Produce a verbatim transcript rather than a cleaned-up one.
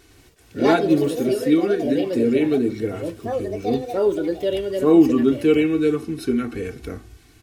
La dimostrazione del teorema del grafico chiuso fa uso del teorema della, fa uso del teorema della funzione aperta.